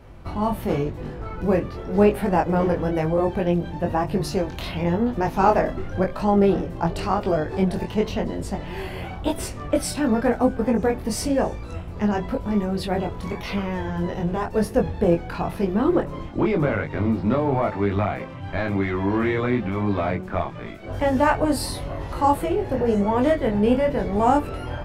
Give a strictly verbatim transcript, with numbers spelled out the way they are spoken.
Coffee would wait for that moment when they were opening the vacuum sealed can. My father would call me, a toddler, into the kitchen and say, it's it's time, we're gonna oh, we're gonna break the seal. And I'd put my nose right up to the can, and that was the big coffee moment. We Americans know what we like, and we really do like coffee. And that was coffee that we wanted and needed and loved.